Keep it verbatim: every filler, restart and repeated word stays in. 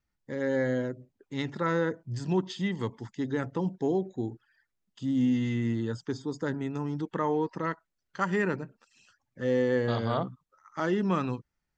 entra, desmotiva, porque ganha tão pouco que as pessoas terminam indo para outra carreira, né? É, Aham. aí, mano.